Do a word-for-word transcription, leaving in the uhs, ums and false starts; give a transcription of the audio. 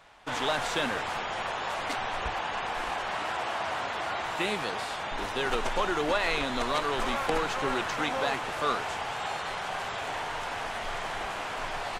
Left center. Davis is there to put it away, and the runner will be forced to retreat back to first.